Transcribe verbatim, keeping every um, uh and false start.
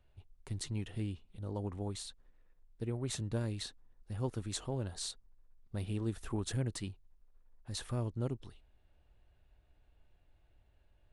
continued he in a lowered voice, that in recent days the health of His Holiness, may he live through eternity, has failed notably.